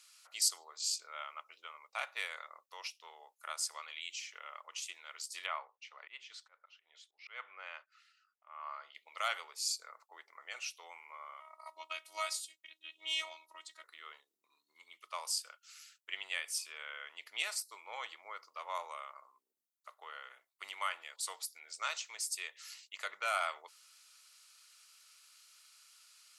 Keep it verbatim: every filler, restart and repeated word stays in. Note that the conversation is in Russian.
описывалось на определенном этапе то, что как раз Иван Ильич очень сильно разделял человеческое отношение, служебное. Ему нравилось в какой-то момент, что он обладает властью перед людьми, он вроде как ее не пытался применять не к месту, но ему это давало такое понимание собственной значимости. И когда вот